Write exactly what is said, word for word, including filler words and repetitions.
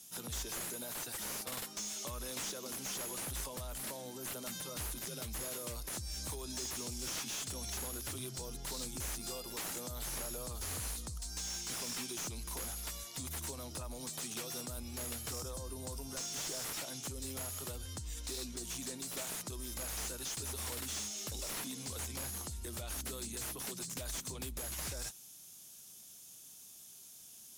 نشسته نترس. آره امشب از اون شباست میخوام حرفامو بزنم تو از تو دلم برات. کل دنیا شیش دنک مال توی بالکن و یه سیگار واسه من خلاص. میخوام دورشون کنم دود کنم غمامو تو یاد من نمه. داره آروم آروم رد میشه از پنج و نیم عقربه. دل بگیره نی وقت و بی وقت سرش بده خالیش. اونقدر فیلم بازی نکن یه وقتایی اسم خودت لش کنی بدتره.